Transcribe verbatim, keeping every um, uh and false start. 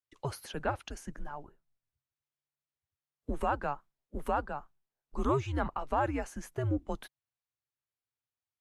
ostrzegawcze sygnały. Uwaga, uwaga, grozi nam awaria systemu pod